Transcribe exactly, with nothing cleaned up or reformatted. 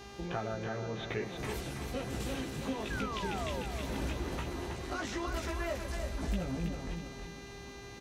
Caralho, eu mosquei. Ajuda, bebê! Não, não.